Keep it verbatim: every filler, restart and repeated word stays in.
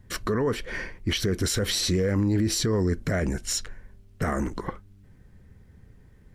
в кровь, и что это совсем не веселый танец танго.